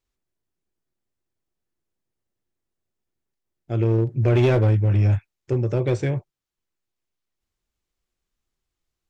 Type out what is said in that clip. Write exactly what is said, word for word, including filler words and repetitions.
Hello. बढ़िया भाई बढ़िया। तुम बताओ कैसे हो।